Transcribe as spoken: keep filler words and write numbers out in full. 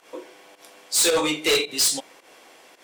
So we take this